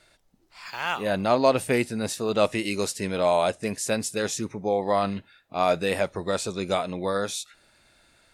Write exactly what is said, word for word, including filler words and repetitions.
How? Yeah, not a lot of faith in this Philadelphia Eagles team at all. I think since their Super Bowl run, uh, they have progressively gotten worse.